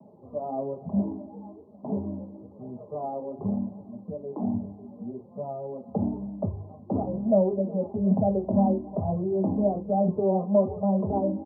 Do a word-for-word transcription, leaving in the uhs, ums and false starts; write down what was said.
Forward. Move forward. Until it moves forward. I know that you're being satisfied. I hear you, I try so much my time.